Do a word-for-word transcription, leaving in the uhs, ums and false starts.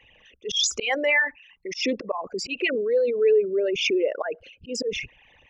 Just stand there and shoot the ball, because he can really, really, really shoot it. Like, he's a